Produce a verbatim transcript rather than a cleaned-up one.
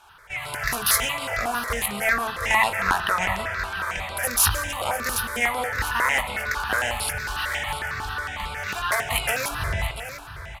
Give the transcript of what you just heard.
Continue on this narrow path, my daughter. Continue on this narrow path. At the end,